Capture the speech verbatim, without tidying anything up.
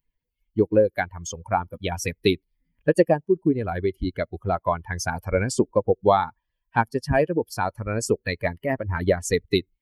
ยกเลิกการทำสงครามกับยาเสพติดและจากการพูดคุยในหลายเวทีกับบุคลากรทางสาธารณสุขก็พบว่าหากจะใช้ระบบสาธารณสุขในการแก้ปัญหายาเสพติด